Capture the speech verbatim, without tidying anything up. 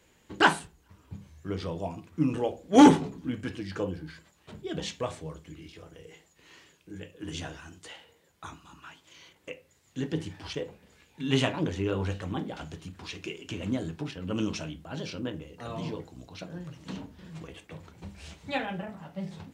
Plaf! Le javant, une roque, ouf! Lui peste jusqu'à dessus. E bes plafort, tu dis, les, les gégantes. Ah, maman. Et les petits poussets, les gégantes, c'est que vous êtes comme il y a un petit pousset qui, qui gagne les poussets. Non, mais non, ça ne pas, ça, mais, comme dis-je, comme ça, vous comprenez. Oui, tout. Non, non, non,